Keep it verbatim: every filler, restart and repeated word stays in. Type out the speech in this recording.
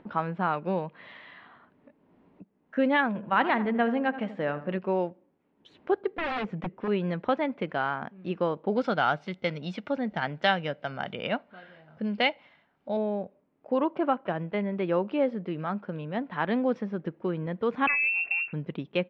감사하고 그냥 말이 안 된다고 생각했어요. 그리고 스포티파이에서 듣고 있는 퍼센트가 음. 이거 보고서 나왔을 때는 이십 퍼센트 안짝이었단 말이에요. 맞아요. 근데 어 그렇게밖에 안 되는데 여기에서도 이만큼이면 다른 곳에서 듣고 있는 또 사람분들이 있겠고